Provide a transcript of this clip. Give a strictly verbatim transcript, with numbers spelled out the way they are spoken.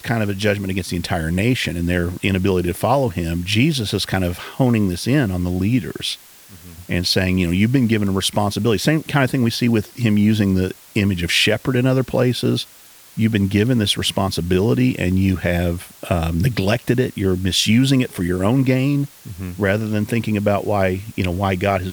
kind of a judgment against the entire nation and their inability to follow him. Jesus is kind of honing this in on the leaders mm-hmm. and saying, you know, you've been given a responsibility. Same kind of thing we see with him using the image of shepherd in other places. You've been given this responsibility and you have um, neglected it. You're misusing it for your own gain mm-hmm. rather than thinking about why, you know, why God has